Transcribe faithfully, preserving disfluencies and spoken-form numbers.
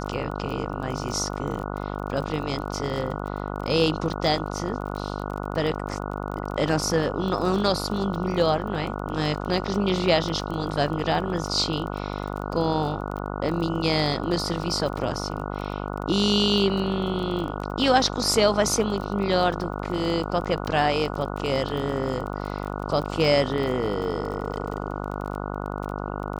que é, que é mais isso que propriamente é importante para que a nossa, o, o nosso mundo melhore, não é? Não é, não é com as minhas viagens que o mundo vai melhorar, mas sim com a minha, o meu serviço ao próximo. E, e eu acho que o céu vai ser muito melhor do que qualquer praia, qualquer qualquer